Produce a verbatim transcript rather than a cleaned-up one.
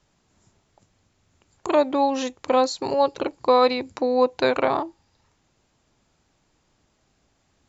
продолжить просмотр гарри поттера